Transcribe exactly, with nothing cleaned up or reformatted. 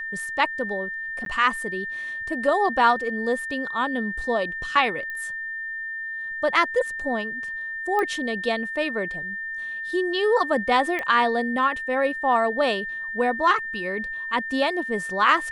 respectable capacity to go about enlisting unemployed pirates. But at this point, fortune again favored him. He knew of a desert island not very far away where Blackbeard, at the end of his last